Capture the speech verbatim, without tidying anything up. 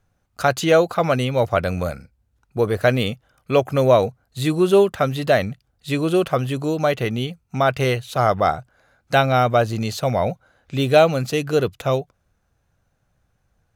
खाथियाव खामानि मावफादोंमोन, बबेखानि लखनऊआव जिगुजौ थामजिदाइन - जिगुजौ थामजिगु मायथाइनि माधे साहबआ दाङा बाजिनि समाव लीगआ मोनसे गोरोबथाव